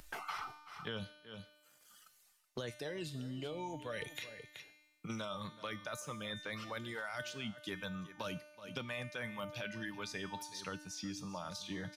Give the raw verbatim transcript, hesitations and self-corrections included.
Yeah, yeah. Like, there is no break. No, like, that's the main thing. When you're actually given, like, the main thing when Pedri was able to start the season last year